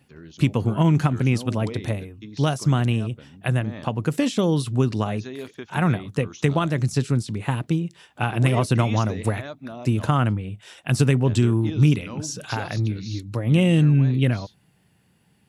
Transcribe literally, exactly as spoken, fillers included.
People who own companies would like to pay less money, and then public officials would like, I don't know, they, they want their constituents to be happy, uh, and they also don't want to wreck the economy. And so they will do meetings, uh, and you, you bring in, you know,